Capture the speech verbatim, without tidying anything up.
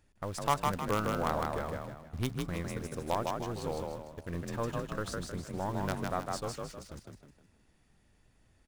I was talking to Byrne a while ago, and he claims that it's a logical result if an intelligent person thinks long enough about the social system.